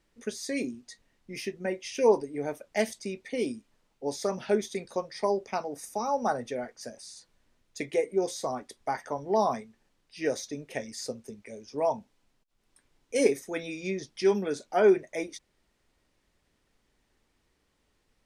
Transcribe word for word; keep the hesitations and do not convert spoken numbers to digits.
proceed, you should make sure that you have F T P or some hosting control panel file manager access to get your site back online, just in case something goes wrong. If, when you use Joomla's own H